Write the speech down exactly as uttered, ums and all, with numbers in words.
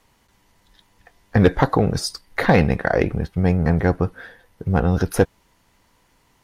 Eine Packung ist keine geeignete Mengenangabe, wenn man ein Rezept